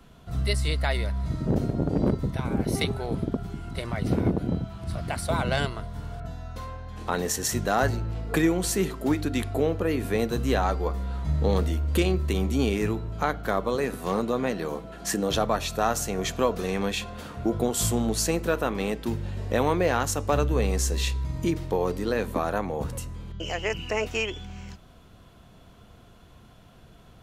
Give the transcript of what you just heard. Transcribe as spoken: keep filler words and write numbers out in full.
Desse jeito aí, ó. Tá, secou, não tem mais água. Só tá só a lama. A necessidade criou um circuito de compra e venda de água, onde quem tem dinheiro acaba levando a melhor. Se não já bastassem os problemas, o consumo sem tratamento é uma ameaça para doenças e pode levar à morte. A gente tem que